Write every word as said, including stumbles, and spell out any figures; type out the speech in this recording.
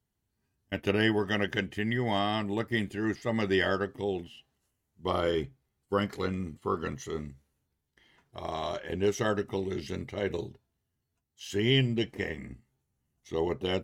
And today we're going to continue on looking through some of the articles by Franklin Ferguson. Uh, and this article is entitled, Seeing the King. So with that